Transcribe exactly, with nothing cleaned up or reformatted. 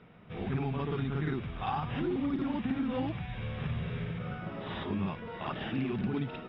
ポケモンバトルにかける熱い思い出を持っているぞ。そんな熱い男に